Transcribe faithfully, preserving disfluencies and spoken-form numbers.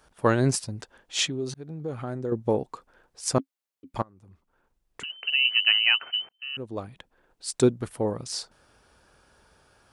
For an instant she was hidden behind their bulk. Sun upon them, of light, stood before us.